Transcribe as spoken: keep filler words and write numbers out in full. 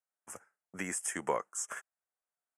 these two books.